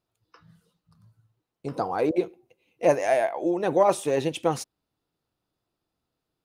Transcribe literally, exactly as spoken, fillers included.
Então, aí é é o negócio é a gente pensar